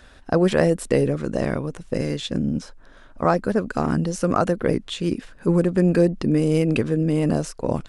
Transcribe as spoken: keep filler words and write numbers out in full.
I wish I had stayed over there with the Phaeacians, or I could have gone to some other great chief who would have been good to me and given me an escort.